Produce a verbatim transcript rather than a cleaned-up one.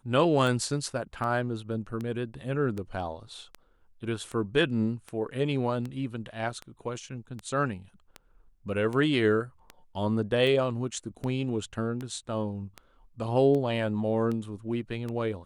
No one since that time has been permitted to enter the palace. It is forbidden for anyone even to ask a question concerning it. But every year, on the day on which the queen was turned to stone, the whole land mourns with weeping and wailing.